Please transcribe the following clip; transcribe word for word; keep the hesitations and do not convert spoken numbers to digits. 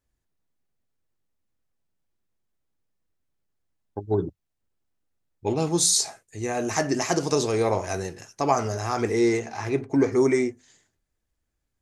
موجود. والله بص، هي لحد لحد فتره صغيره يعني. طبعا انا هعمل ايه؟ هجيب كل حلولي